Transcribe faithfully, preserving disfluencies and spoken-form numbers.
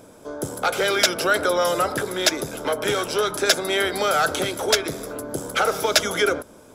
I can't leave the drink alone, I'm committed. My pill drug testing me every month, I can't quit it. How the fuck you get a